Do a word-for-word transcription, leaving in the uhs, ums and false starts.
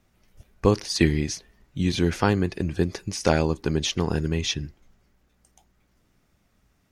Both series use a refinement in Vinton's style of dimensional animation.